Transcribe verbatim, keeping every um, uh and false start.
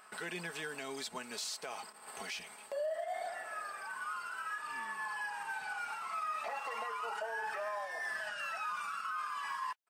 A good interviewer knows when to stop pushing.